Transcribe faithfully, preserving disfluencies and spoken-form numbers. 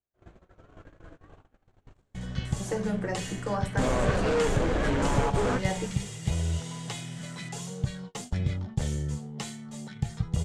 Entonces lo practico bastante seguido.